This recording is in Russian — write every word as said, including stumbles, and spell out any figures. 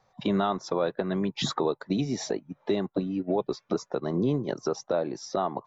финансово-экономического кризиса и темпы его распространения застали самых